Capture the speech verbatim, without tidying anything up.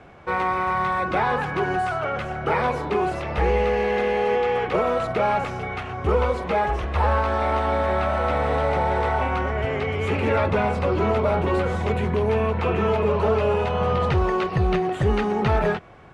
Gas boost, gas boost, hey, goes gas, goes gas, ah. Sikira gas, Kaluba boost, Fuji go, Kaluba go.